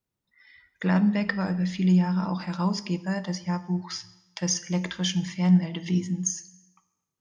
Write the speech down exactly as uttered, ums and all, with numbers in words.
Gladenbeck war über viele Jahre auch Herausgeber des Jahrbuchs des elektrischen Fernmeldewesens.